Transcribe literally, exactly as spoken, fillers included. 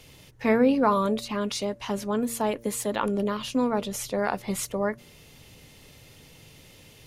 Prairie Ronde Township has one site listed on the National Register of Historic